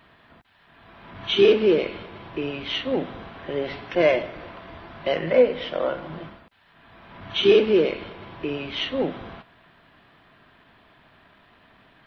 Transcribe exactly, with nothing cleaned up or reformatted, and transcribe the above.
Civie Iisus Hriste eleison, Civie Iisus